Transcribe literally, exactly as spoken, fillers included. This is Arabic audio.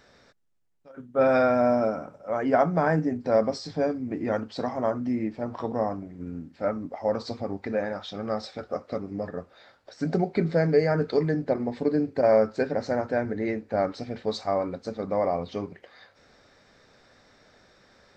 طيب آه، يا عم عادي انت بس فاهم يعني بصراحة انا عندي فاهم خبرة عن ال- فاهم حوار السفر وكده يعني عشان انا سافرت اكتر من مرة. بس انت ممكن فاهم ايه يعني تقول لي انت المفروض انت تسافر اصلا هتعمل ايه؟ انت مسافر فسحة ولا تسافر دول على شغل؟